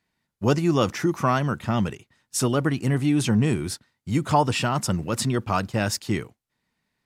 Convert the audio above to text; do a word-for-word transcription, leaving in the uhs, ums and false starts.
Whether you love true crime or comedy, celebrity interviews or news, you call the shots on what's in your podcast queue.